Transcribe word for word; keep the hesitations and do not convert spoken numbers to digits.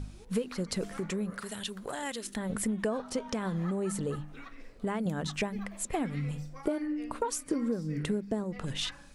Victor took the drink without a word of thanks and gulped it down noisily. Lanyard drank sparingly, then crossed the room to a bell push